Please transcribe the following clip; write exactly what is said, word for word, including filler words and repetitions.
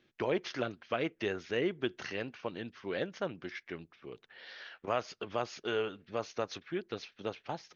deutschlandweit derselbe Trend von Influencern bestimmt wird, was, was, äh, was dazu führt, dass, dass fast